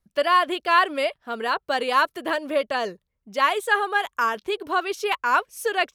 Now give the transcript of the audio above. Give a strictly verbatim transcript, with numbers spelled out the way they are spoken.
उत्तराधिकारमे हमरा पर्याप्त धन भेटल जाहिसँ हमर आर्थिक भविष्य आब सुरक्षित अछि।